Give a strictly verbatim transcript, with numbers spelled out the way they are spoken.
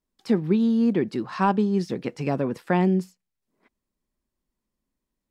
to read or do hobbies or get together with friends.